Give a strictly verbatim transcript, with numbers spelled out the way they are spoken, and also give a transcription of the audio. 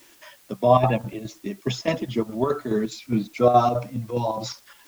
The bottom is the percentage of workers whose job involves